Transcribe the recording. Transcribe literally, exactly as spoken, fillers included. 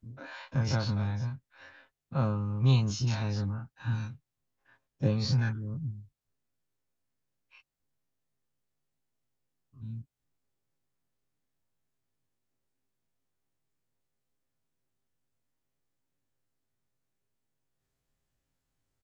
那个叫什么来着？呃，面积还是什么？嗯，等于是那个，嗯嗯